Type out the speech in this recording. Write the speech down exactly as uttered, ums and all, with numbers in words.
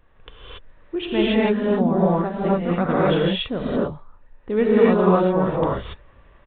Which makes it more something for others to kill. There is no other word for it.